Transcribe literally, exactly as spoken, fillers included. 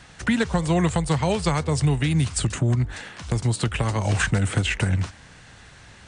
Spielekonsole von zu Hause hat das nur wenig zu tun. Das musste Clara auch schnell feststellen.